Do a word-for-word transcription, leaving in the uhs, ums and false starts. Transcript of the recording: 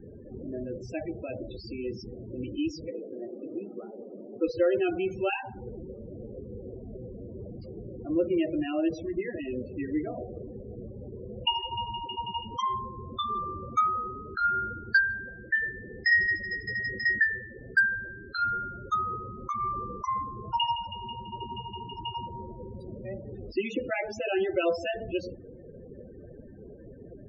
And then the second flat that you see is in the E space, and then the E flat. So starting on B flat, I'm looking at the mallet instrument here, and here we go. Okay. So you should practice that on your bell set. Just